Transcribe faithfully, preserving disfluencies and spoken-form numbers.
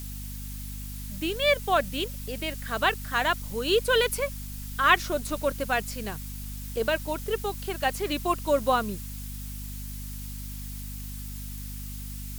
দিনের পর দিন এদের খাবার খারাপ হয়েই চলেছে, আর সহ্য করতে পারছি না। এবার কর্তৃপক্ষের কাছে রিপোর্ট করব আমি।